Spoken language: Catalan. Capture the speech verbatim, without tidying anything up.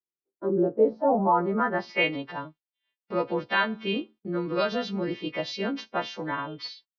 amb la peça homònima de Sèneca, però aportant-hi nombroses modificacions personals.